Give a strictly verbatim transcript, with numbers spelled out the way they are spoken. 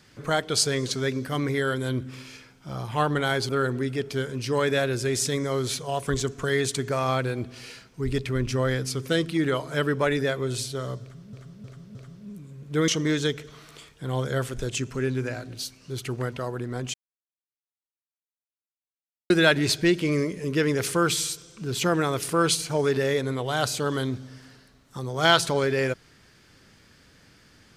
practicing so they can come here and then uh, harmonize with her, and we get to enjoy that as they sing those offerings of praise to God, and we get to enjoy it. So thank you to everybody that was uh, doing some music and all the effort that you put into that, as Mister Wendt already mentioned. That I'd be speaking and giving the first, the sermon on the first holy day, and then the last sermon on the last holy day.